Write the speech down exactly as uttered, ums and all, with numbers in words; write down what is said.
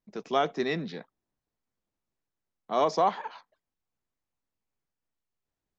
انت طلعت نينجا. اه صح.